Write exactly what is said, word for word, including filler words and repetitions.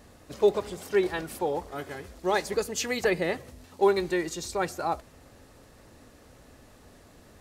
There's pork options three and four. Okay. Right, so we've got some chorizo here. All I'm going to do is just slice that up.